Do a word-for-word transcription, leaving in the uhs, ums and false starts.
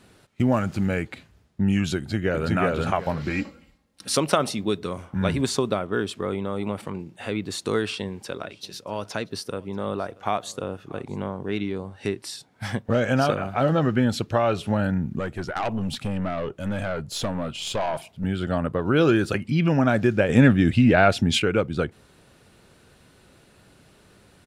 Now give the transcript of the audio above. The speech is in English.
he wanted to make music together, together. not just hop on a beat? Sometimes he would, though. Mm. Like, he was so diverse, bro. You know, he went from heavy distortion to, like, just all type of stuff, you know, like pop stuff, like, you know, radio hits. Right, and so, I, I remember being surprised when, like, his albums came out and they had so much soft music on it. But really, it's like, even when I did that interview, he asked me straight up, he's like,